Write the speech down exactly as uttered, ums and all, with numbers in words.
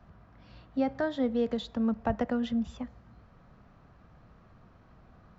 я тоже верю что мы подружимся